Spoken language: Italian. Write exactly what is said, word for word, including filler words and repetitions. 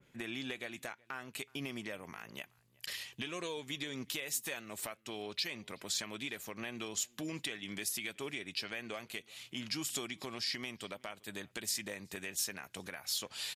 dell'illegalità anche in Emilia-Romagna. Le loro videoinchieste hanno fatto centro, possiamo dire, fornendo spunti agli investigatori e ricevendo anche il giusto riconoscimento da parte del Presidente del Senato, Grasso.